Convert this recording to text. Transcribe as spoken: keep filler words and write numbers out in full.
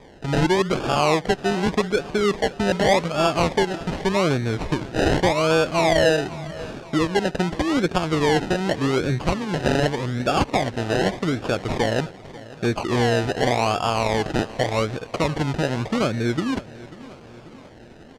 noted how quickly we could get to talking about uh, our favorite casino in this case. So, uh, we're going to continue the conversation that we were intending to have in that conversation for this episode, which is uh, our, our Quentin Tarantino movies.